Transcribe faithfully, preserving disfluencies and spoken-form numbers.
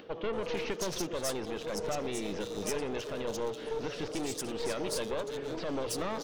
Potem oczywiście konsultowanie z mieszkańcami, ze spółdzielnią mieszkaniową, ze wszystkimi instytucjami tego, co można